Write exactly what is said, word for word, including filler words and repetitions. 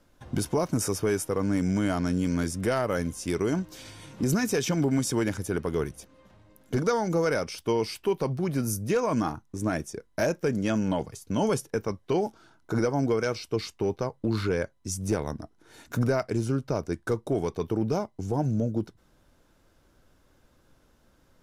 Бесплатно со своей стороны мы анонимность гарантируем. И знаете, о чем бы мы сегодня хотели поговорить? Когда вам говорят, что что-то будет сделано, знаете, это не новость. Новость – это то, когда вам говорят, что что-то уже сделано. Когда результаты какого-то труда вам могут